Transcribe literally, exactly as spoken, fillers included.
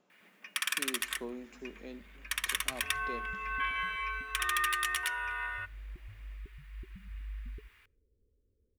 He is going to interrupt.